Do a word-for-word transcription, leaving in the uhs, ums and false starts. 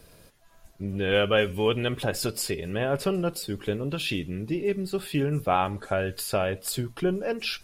Dabei wurden im Pleistozän mehr als hundert Zyklen unterschieden, die ebenso vielen Warm-Kalt-Zeit-Zyklen entsprechen.